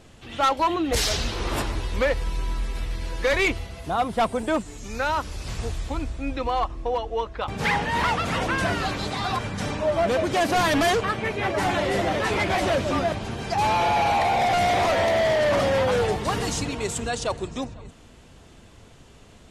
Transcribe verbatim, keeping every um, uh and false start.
Zago min mai gari. Me? Gari? Na'am Shakunduf. Na kun tunduma hawa uwarka. Me kuke so ai mai? Wannan shiri mai suna Shakunduf